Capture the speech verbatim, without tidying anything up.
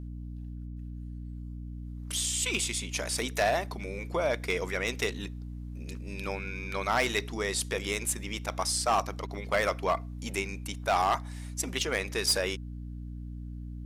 Sì, sì, sì, cioè sei te comunque che ovviamente non, non hai le tue esperienze di vita passata, però comunque hai la tua identità, semplicemente sei